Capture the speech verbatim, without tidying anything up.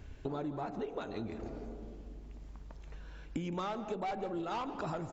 तुम्हारी बात नहीं मानेंगे। ईमान के बाद जब लाम का हर्फ